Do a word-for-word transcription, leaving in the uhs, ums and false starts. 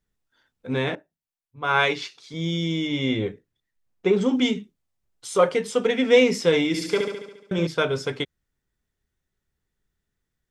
né? Mas que tem zumbi. Só que é de sobrevivência, e isso que é pra mim, sabe? Essa